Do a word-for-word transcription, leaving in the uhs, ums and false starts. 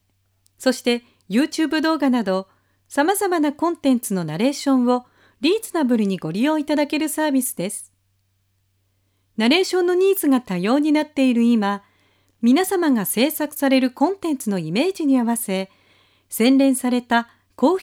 そして YouTube 動画など様々なコンテンツのナレーションをリーズナブルにご利用いただけるサービスです。ナレーションのニーズが多様になっている今、皆様が制作されるコンテンツのイメージに合わせ、洗練された高品